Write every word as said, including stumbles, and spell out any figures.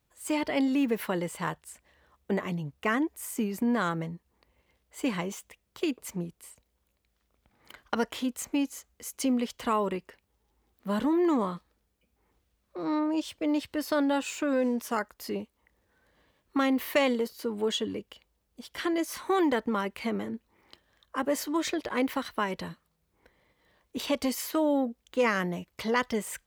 Sie hat ein liebevolles Herz und einen ganz süßen Namen. Sie heißt Kiezmiez. Aber Kiezmiez ist ziemlich traurig. Warum nur? Ich bin nicht besonders schön, sagt sie. Mein Fell ist so wuschelig. Ich kann es hundertmal kämmen, aber es wuschelt einfach weiter. Ich hätte so gerne glattes,